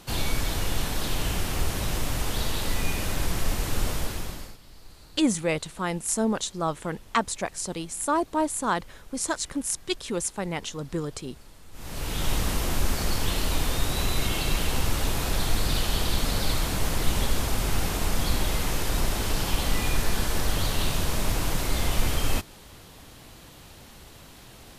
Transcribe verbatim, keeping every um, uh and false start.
It is rare to find so much love for an abstract study side by side with such conspicuous financial ability.